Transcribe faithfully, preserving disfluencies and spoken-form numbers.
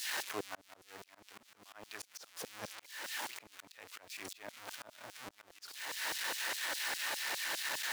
with my mother again. The, the mind isn't something that we can even take refuge in. Uh, one of these